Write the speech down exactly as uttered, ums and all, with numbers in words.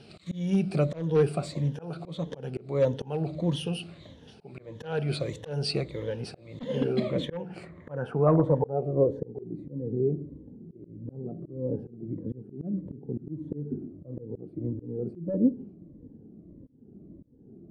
y tratando de facilitar las cosas para que puedan tomar los cursos complementarios a distancia que organiza el Ministerio de Educación para ayudarlos a ponerlos en condiciones de eh, dar la prueba de certificación final que conduce al reconocimiento universitario.